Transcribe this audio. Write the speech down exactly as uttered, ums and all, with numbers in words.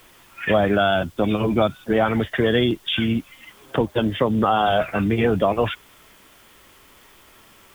while uh, Dunlow got Rihanna McCready. She poked in from uh, a Mia O'Donnell.